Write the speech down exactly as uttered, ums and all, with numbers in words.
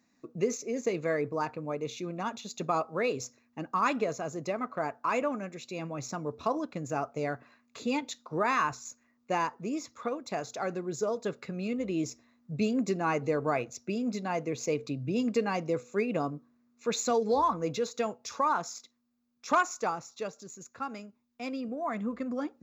This is a very black and white issue and not just about race. And I guess as a Democrat, I don't understand why some Republicans out there can't grasp that these protests are the result of communities being denied their rights, being denied their safety, being denied their freedom for so long. They just don't trust, trust us, justice is coming anymore. And who can blame them?